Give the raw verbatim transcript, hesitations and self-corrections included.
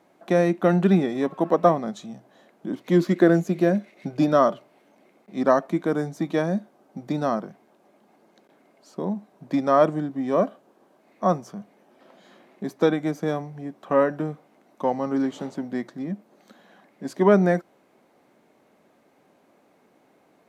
क्या है, एक कंट्री है, ये आपको पता होना चाहिए। उसकी उसकी करेंसी क्या है, दिनार। इराक की करेंसी क्या है, दिनार है। सो दिनार विल बी योर आंसर। इस तरीके से हम ये थर्ड कॉमन रिलेशनशिप देख लिए। इसके बाद नेक्स्ट